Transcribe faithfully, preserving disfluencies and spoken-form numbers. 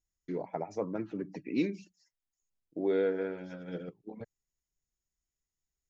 ايوه، على حسب ما انتوا متفقين و...